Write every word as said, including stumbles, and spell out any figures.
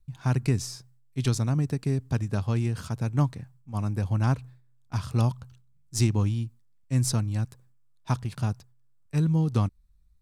هرگز اجازه نمیده که پدیده‌های خطرناک مانند هنر، اخلاق، زیبایی، انسانیت، حقیقت، علم و دانش